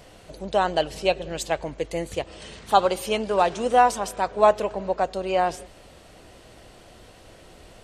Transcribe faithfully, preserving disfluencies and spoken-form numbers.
conjunto de Andalucía, que es nuestra competencia, favoreciendo ayudas hasta cuatro convocatorias